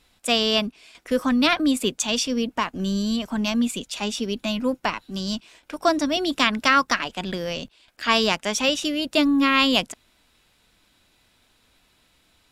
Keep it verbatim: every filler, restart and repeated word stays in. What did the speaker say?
เจนคือคนเนี้ยมีสิทธิ์ใช้ชีวิตแบบนี้คนเนี้ยมีสิทธิ์ใช้ชีวิตในรูปแบบนี้ทุกคนจะไม่มีการก้าวก่ายกันเลยใครอยากจะใช้ชีวิตยังไงอยากจะ